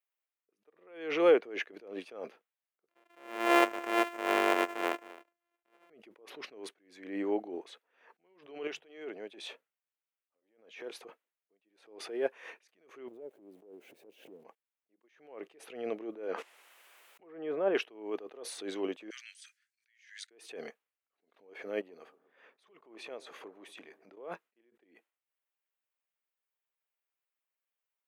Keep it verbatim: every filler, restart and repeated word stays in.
Здравия желаю, товарищ капитан-лейтенант. Послушно воспроизвели его голос. Мы уж думали, что не вернетесь. А где начальство? Поинтересовался я, скинув рюкзак и избавившись от шлема. И почему оркестра не наблюдаю? Мы же не знали, что вы в этот раз соизволите вернуться. Да еще и с гостями. Хмыкнул Афиногенов. Сколько вы сеансов пропустили? Два или три?